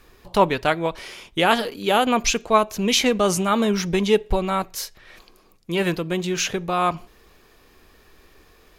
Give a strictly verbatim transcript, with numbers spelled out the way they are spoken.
tobie, tak? Bo ja, ja na przykład, my się chyba znamy już będzie ponad, nie wiem, to będzie już chyba